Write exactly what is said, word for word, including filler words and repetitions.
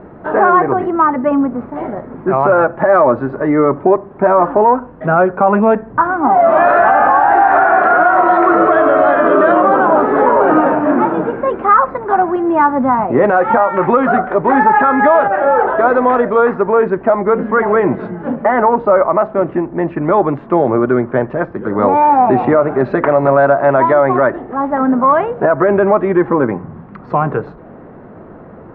Oh, I thought you might have been with the Sabres. This uh, Powers, is, are you a Port Power follower? No, Collingwood. Oh. Carlton got a win the other day. Yeah, no, Carlton, the Blues, have, the Blues have come good. Go the mighty Blues, the Blues have come good, three wins. And also, I must mention, mention Melbourne Storm, who are doing fantastically well yeah. this year. I think they're second on the ladder and are going great. Lazo and the boys. Now, Brendan, what do you do for a living? Scientist.